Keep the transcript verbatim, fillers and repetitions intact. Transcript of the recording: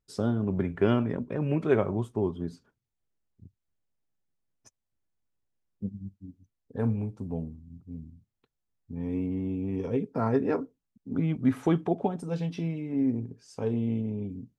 conversando, brincando, e é, é muito legal, é gostoso isso. É muito bom. E aí tá, e, e e foi pouco antes da gente sair